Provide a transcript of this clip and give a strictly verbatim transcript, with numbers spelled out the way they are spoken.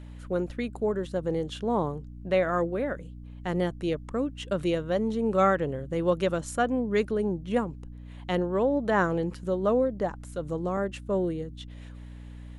when three-quarters of an inch long, they are wary, and at the approach of the avenging gardener they will give a sudden wriggling jump and roll down into the lower depths of the large foliage,